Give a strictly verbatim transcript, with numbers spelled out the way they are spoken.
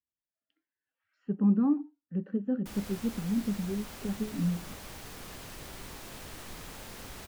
Cependant, le trésor est protégé par l'impérieuse Karu Mura.